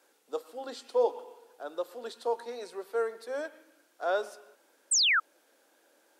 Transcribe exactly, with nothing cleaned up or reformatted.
The foolish talk. And the foolish talk here is referring to as